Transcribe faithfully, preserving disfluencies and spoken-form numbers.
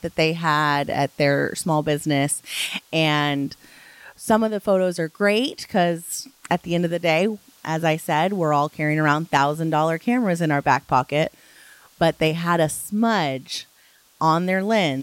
that they had at their small business. And some of the photos are great because at the end of the day, as I said, we're all carrying around one thousand dollars cameras in our back pocket, but they had a smudge on their lens